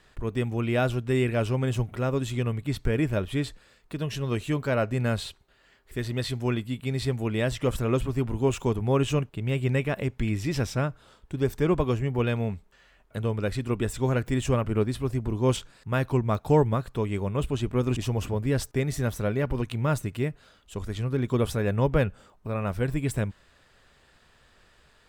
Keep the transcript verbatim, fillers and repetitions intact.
Πρωτοεμβολιάζονται οι εργαζόμενοι στον κλάδο της υγειονομικής περίθαλψης και των ξενοδοχείων καραντίνας. Χθες, σε μια συμβολική κίνηση, εμβολιάστηκε ο Αυστραλός Πρωθυπουργός Σκοτ Μόρισον και μια γυναίκα επιζήσασα του Δευτέρου Παγκοσμίου Πολέμου. Εν τω μεταξύ, τροπιαστικό χαρακτήρισε ο αναπληρωτής πρωθυπουργός Μάικολ Μακκόρμακ το γεγονός πως η πρόεδρος της Ομοσπονδίας Τένις στην Αυστραλία αποδοκιμάστηκε στο χθεσινό τελικό του Australian Open όταν αναφέρθηκε στα